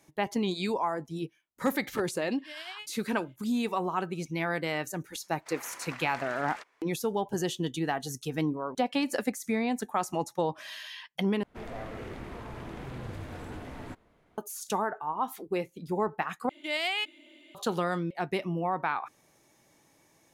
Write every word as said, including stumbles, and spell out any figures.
Bethany, you are the perfect person to kind of weave a lot of these narratives and perspectives together. And you're so well positioned to do that, just given your decades of experience across multiple administrations. Let's start off with your background to learn a bit more about